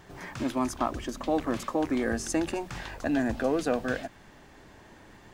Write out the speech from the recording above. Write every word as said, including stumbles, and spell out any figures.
There's one spot which is cold, where it's cold, the air is sinking, and then it goes over.